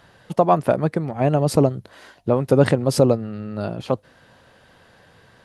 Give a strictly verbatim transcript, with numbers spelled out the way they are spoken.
طبعا في اماكن معينه، مثلا لو انت داخل مثلا شط